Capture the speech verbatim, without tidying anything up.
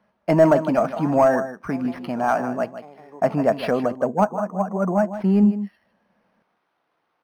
And then, like, you know, a few more previews came out, and, like, I think that showed, like, the what, what, what, what, what scene.